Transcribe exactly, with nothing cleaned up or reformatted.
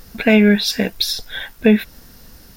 play receipts, both